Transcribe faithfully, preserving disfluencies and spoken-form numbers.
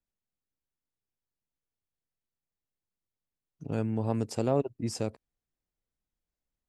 Ähm, Mohamed Salah oder Isak?